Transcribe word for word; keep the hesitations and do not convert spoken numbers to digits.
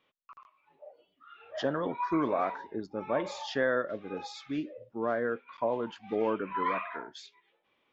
General Krulak is the Vice Chair of the Sweet Briar College Board of Directors.